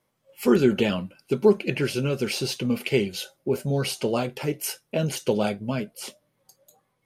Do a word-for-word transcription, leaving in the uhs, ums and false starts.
Further down, the brook enters another system of caves, with more stalactites and stalagmites.